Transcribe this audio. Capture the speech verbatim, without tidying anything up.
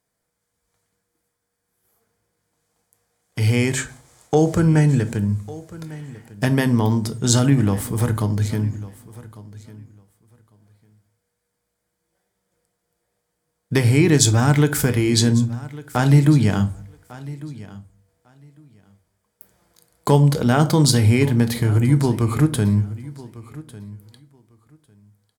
Heer, open mijn lippen, en mijn mond zal uw lof verkondigen. De Heer is waarlijk verrezen. Alleluia. Komt, laat ons de Heer met gejubel begroeten.